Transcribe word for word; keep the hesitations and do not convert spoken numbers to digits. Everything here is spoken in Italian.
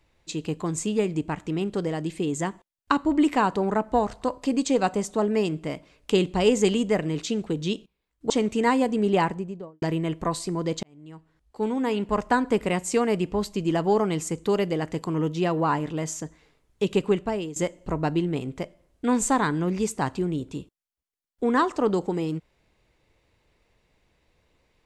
che consiglia il Dipartimento della Difesa, ha pubblicato un rapporto che diceva testualmente che il paese leader nel cinque G centinaia di miliardi di dollari nel prossimo decennio, con una importante creazione di posti di lavoro nel settore della tecnologia wireless, e che quel paese, probabilmente, non saranno gli Stati Uniti. Un altro documento